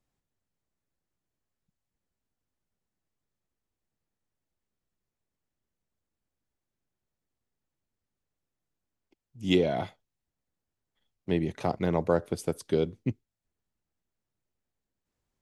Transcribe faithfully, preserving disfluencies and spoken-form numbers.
Yeah. Maybe a continental breakfast. That's good.